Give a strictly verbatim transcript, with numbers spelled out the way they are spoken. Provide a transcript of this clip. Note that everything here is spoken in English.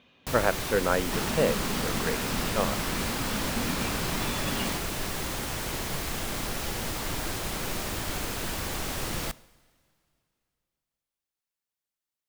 Perhaps her naivete is her greatest charm.